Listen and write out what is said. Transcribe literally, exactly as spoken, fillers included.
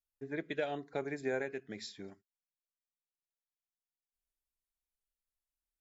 gezdirip bir de Anıtkabir'i ziyaret etmek istiyorum.